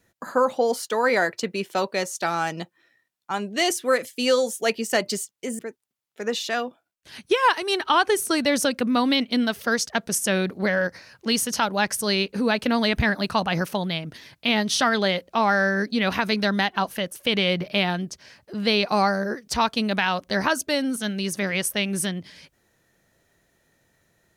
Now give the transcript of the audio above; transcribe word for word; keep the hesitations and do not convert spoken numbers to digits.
her whole story arc to be focused on on this, where it feels, like you said, just is for, for this show. Yeah, I mean, honestly, there's like a moment in the first episode where Lisa Todd Wexley, who I can only apparently call by her full name, and Charlotte are, you know, having their Met outfits fitted, and they are talking about their husbands and these various things. And